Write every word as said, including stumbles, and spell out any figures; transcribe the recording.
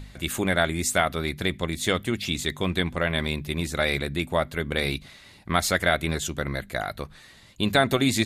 I funerali di Stato dei tre poliziotti uccisi e contemporaneamente in Israele dei quattro ebrei massacrati nel supermercato. Intanto l'ISIS